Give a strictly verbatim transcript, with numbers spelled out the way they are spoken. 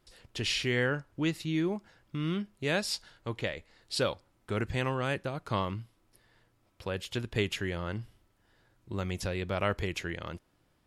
to share with you. Hmm? Yes? Okay. So, go to panel riot dot com, pledge to the Patreon. Let me tell you about our Patreon.